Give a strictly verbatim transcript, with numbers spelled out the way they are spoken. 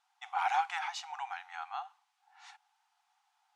말하게 하심으로 말미암아